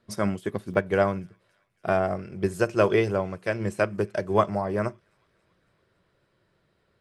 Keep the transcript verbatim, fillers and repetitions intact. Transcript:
مثلا موسيقى في الباك جراوند. آم، بالذات لو ايه لو مكان مثبت اجواء معينه.